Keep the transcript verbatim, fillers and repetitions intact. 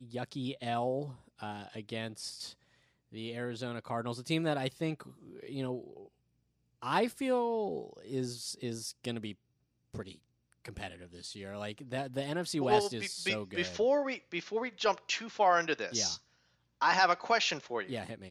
yucky L uh, against the Arizona Cardinals, a team that I think, you know, I feel is is going to be pretty competitive this year. Like that, the N F C West well, is be, so good. Before we before we jump too far into this, yeah. I have a question for you. Yeah, hit me.